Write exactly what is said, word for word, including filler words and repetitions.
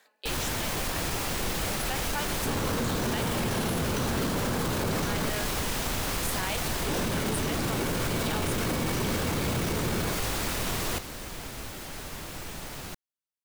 Ich vielleicht mal mit so vielleicht eine Zeit, die das Wetter nicht ausgeht.